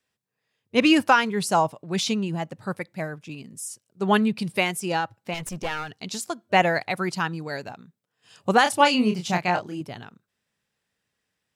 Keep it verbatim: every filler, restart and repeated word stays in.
Maybe you find yourself wishing you had the perfect pair of jeans, the one you can fancy up, fancy down, and just look better every time you wear them. Well, that's why you need to check out Lee Denim.